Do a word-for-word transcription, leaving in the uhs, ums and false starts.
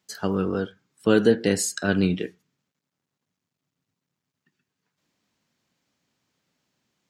However, further tests are needed.